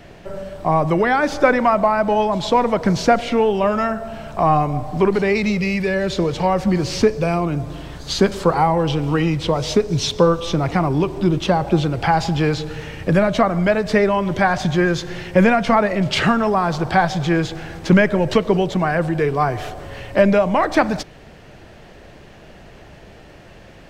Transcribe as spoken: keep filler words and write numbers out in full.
Uh, the way I study my Bible, I'm sort of a conceptual learner, um, a little bit of A D D there, so it's hard for me to sit down and sit for hours and read. So I sit in spurts and I kind of look through the chapters and the passages, and then I try to meditate on the passages, and then I try to internalize the passages to make them applicable to my everyday life. And uh, Mark chapter